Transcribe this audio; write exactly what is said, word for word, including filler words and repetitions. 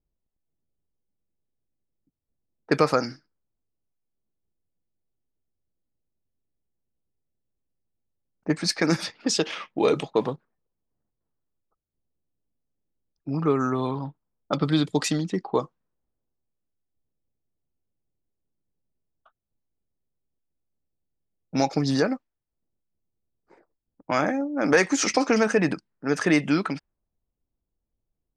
T'es pas fan. T'es plus canapé que ciel. Ouais, pourquoi pas. Ouh là là. Un peu plus de proximité, quoi. Moins convivial. Ouais. Bah écoute, je pense que je mettrai les deux. Je mettrai les deux comme